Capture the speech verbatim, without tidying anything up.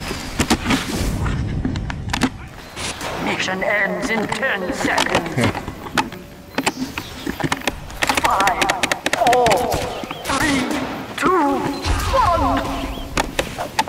Mission ends in ten seconds. Five, four, three, two, one.